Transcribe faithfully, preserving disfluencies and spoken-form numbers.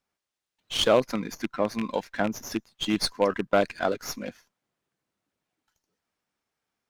Shelton is the cousin of Kansas City Chiefs quarterback Alex Smith.